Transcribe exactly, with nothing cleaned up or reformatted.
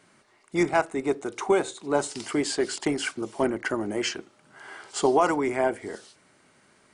you have to get the twist less than three sixteenths from the point of termination. So what do we have here?